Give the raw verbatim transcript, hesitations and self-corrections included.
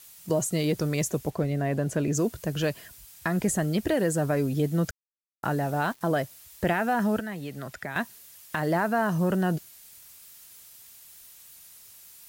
vlastne je to miesto pokojne na jeden celý zub, takže Anke sa neprerezávajú jednotka a ľavá, ale pravá horná jednotka a ľavá horná